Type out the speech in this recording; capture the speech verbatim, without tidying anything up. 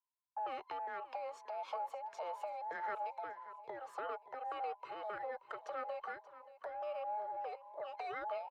Station से जैसे निकली, मेरे को मेरे कचरा देखा, मेरे मुंह में उल्टी आ गई।